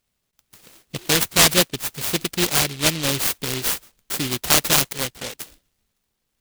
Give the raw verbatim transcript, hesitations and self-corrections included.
The first project would specifically add runway space to Kalpak Airport.